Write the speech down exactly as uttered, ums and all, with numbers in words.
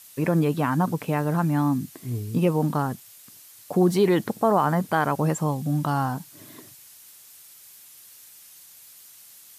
이런 얘기 안 하고 계약을 하면 음. 이게 뭔가 고지를 똑바로 안 했다라고 해서 뭔가